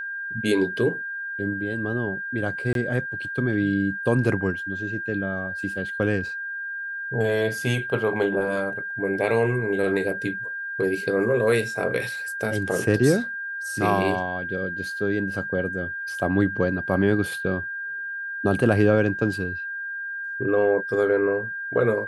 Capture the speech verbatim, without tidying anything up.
Bien, ¿y tú? Bien, bien, mano. Mira que hace poquito me vi Thunderbolts. No sé si te la, si sabes cuál es. Eh, sí, pero me la recomendaron en lo negativo. Me dijeron, no lo vayas a ver, está ¿En serio? espantosa. Sí, No, yo, yo estoy en desacuerdo. Está muy buena. Para mí me gustó. ¿No te la has ido a ver entonces? no, todavía no. Bueno,